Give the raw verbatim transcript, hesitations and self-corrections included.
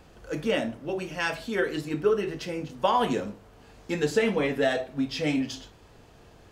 Again, what we have here is the ability to change volume in the same way that we changed